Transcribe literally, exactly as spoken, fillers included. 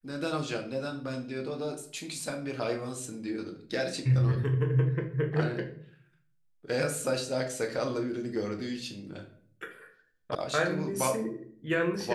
Neden hocam? Neden ben diyordu. O da çünkü sen bir hayvansın diyordu. Gerçekten o. Hani beyaz saçlı aksakallı birini gördüğü için de. Ya işte bu ba- Annesi yanlış